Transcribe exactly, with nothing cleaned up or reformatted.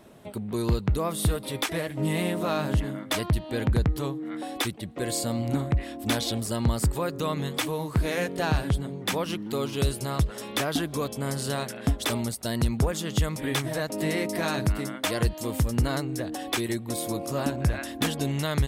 Как было до, все теперь не важно. Я теперь готов, ты теперь со мной. В нашем за Москвой доме двухэтажном. Боже, кто же знал, даже год назад, что мы станем больше, чем привет. И как ты, ярый твой фанат, да, берегу свой клад, да. Между нами